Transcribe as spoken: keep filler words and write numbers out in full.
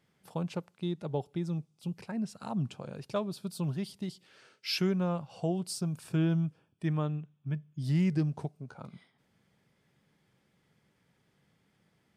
Freundschaft geht, aber auch B, so ein, so ein kleines Abenteuer. Ich glaube, es wird so ein richtig schöner, wholesome Film, den man mit jedem gucken kann.